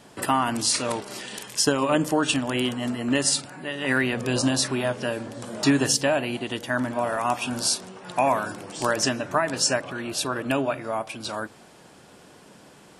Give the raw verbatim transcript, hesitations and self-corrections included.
Cons. So, so unfortunately, in, in this area of business, we have to do the study to determine what our options are, whereas in the private sector, you sort of know what your options are.